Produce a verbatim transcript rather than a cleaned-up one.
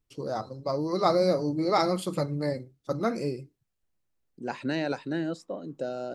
يا عم بقى ويقول عليا وبيقول على نفسه فنان، فنان ايه؟ لحنايه لحنايه يا اسطى انت.